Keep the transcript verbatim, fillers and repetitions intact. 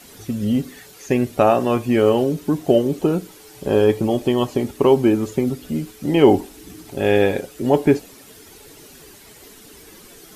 conseguir sentar no avião por conta é, que não tem um assento para obeso, sendo que, meu, é, uma pessoa